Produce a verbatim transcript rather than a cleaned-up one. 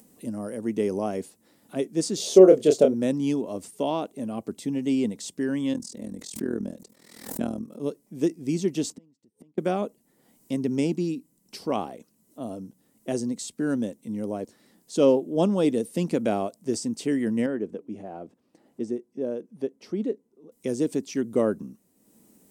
in our everyday life. I, this is sort of just a menu of thought and opportunity and experience and experiment. Um, th- these are just things to think about and to maybe try um, as an experiment in your life. So one way to think about this interior narrative that we have is that, uh, that treat it as if it's your garden.